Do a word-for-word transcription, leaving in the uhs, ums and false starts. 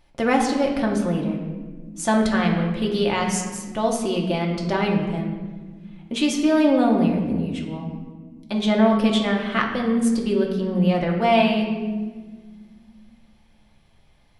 The rest of it comes later, sometime when Piggy asks Dulcie again to dine with him, and she's feeling lonelier than usual, and General Kitchener happens to be looking the other way.